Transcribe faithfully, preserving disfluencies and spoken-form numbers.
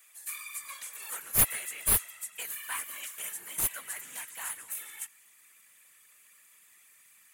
Con ustedes, el padre Ernesto María Caro.